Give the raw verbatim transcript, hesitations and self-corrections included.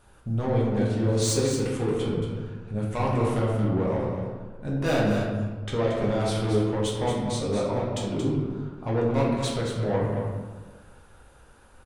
knowing that you are safe at Fullerton and have found your family well, and then, till I can ask for the correspondence as I ought to do, I will not expect more.